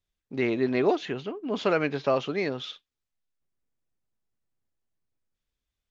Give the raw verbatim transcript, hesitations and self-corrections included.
de, de negocios, ¿no? No solamente Estados Unidos.